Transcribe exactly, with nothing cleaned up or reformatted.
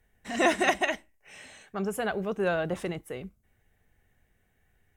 Mám zase na úvod definici.